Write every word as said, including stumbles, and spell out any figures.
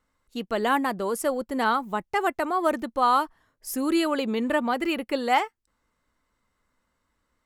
இப்பல்லாம் நான் தோசை ஊத்துனா வட்ட வட்டமா வருதுப்பா. சூரிய ஒளி மின்னற மாதிரி இருக்குல்ல.